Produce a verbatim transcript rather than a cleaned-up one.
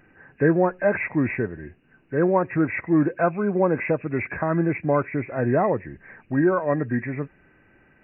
They want exclusivity. They want to exclude everyone except for this communist Marxist ideology. We are on the beaches of